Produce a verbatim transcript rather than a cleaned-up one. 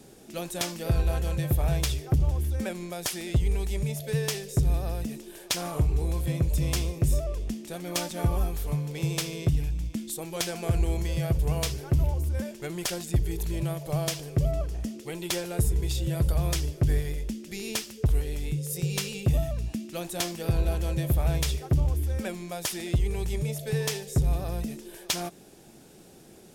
Long time, girl, I don't find you. Remember, say you no give me space. Oh yeah, now I'm moving things. Tell me what you want from me. Yeah, some of them I know me a problem. When me catch the beat, me no pardon. When the girl I see me, she a call me baby crazy. Long time, girl, I don't find you. Remember, say you no give me space. Oh yeah, now.